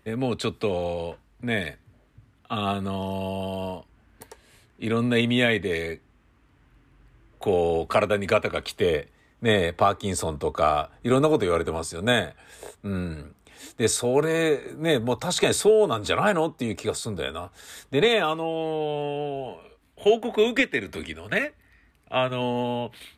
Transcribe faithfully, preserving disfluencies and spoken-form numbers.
えもうちょっとねあのー、いろんな意味合いでこう体にガタが来てねパーキンソンとかいろんなこと言われてますよね。うん。でそれねもう確かにそうなんじゃないのっていう気がするんだよな。でねあのー、報告を受けてる時のねあの